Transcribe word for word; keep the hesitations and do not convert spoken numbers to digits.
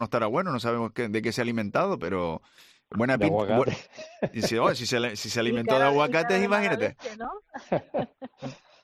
no estará bueno, no sabemos qué, de qué se ha alimentado, pero buena pinta. Bu y si, oh, si, se, si se alimentó de aguacates, imagínate. Leche, ¿no?